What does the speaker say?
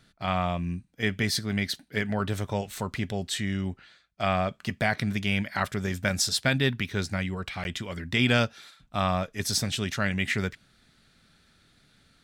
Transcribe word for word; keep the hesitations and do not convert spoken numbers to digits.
Um, it basically makes it more difficult for people to uh, get back into the game after they've been suspended, because now you are tied to other data. Uh, it's essentially trying to make sure that